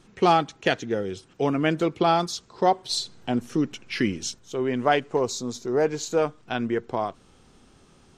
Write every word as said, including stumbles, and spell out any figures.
plant categories: ornamental plants, crops, and fruit trees. So we invite persons to register and be a part.